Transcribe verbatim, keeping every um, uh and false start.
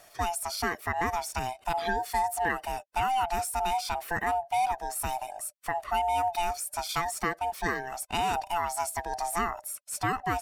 Place a shot for Mother's Day at Whole Foods Market. They're your destination for unbeatable savings. From premium gifts to show-stopping flowers and irresistible desserts. Start by